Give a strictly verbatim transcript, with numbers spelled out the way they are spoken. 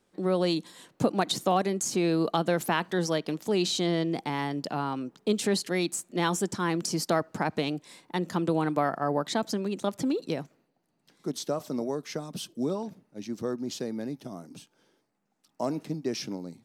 really put much thought into other factors like inflation and um, interest rates, now's the time to start prepping and come to one of our, our workshops, and we'd love to meet you. Good stuff in the workshops. Will, as you've heard me say many times, unconditionally